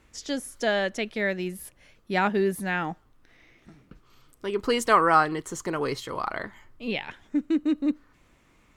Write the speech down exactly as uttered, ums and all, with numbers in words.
Let's just uh, take care of these yahoos now. Like, please don't run. It's just going to waste your water. Yeah.